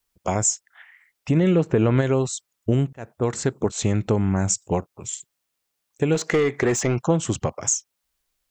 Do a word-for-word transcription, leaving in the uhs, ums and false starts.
paz, tienen los telómeros un catorce por ciento más cortos que los que crecen con sus papás.